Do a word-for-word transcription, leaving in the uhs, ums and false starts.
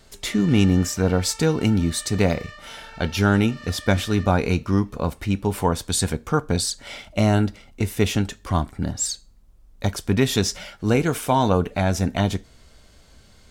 two meanings that are still in use today: a journey, especially by a group of people for a specific purpose, and efficient promptness. Expeditious later followed as an adjective